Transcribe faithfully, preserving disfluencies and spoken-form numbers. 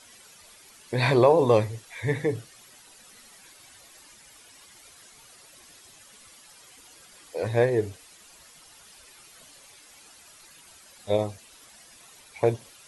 لا والله. هايل. اه. حلو.